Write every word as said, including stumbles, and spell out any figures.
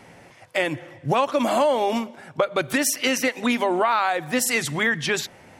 And welcome home, but, but this isn't we've arrived. This is we're just